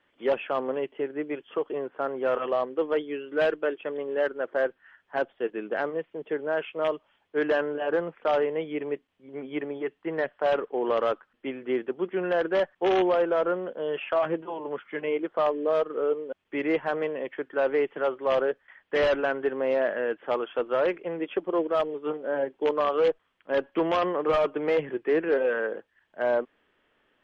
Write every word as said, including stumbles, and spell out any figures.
yaşamını itirdi, bir çox insan yaralandı və yüzlər, bəlkə minlər nəfər həbs edildi. Amnesty International ölənlərin sayını iyirmi, iyirmi yeddi nəfər olaraq bildirdi. Bu günlərdə o olayların e, şahidi olmuş Güneyli fəalların biri həmin e, kütləvi etirazları dəyərləndirməyə e, çalışacağıq. İndiki proqramımızın e, qonağı e, Duman Radmehridir. E, e,